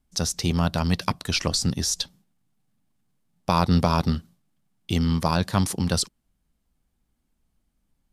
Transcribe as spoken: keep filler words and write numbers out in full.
das Thema damit abgeschlossen ist. Baden-Baden. Im Wahlkampf um das